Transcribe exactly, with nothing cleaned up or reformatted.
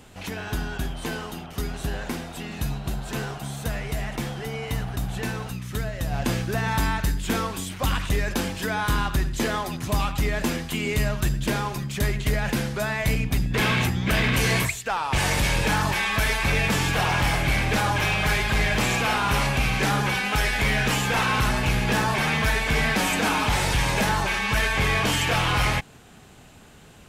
Drive it, don't park it, give it, don't take it, baby, don't you make it stop, don't make it stop, don't make it stop, don't make it stop, don't make it stop, don't make it stop.